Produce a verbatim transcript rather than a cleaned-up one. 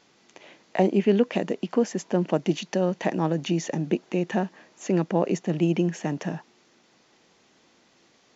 and if you look at the ecosystem for digital technologies and big data Singapore is the leading centre